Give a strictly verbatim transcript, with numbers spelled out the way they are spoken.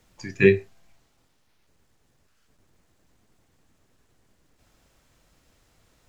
Tout à fait.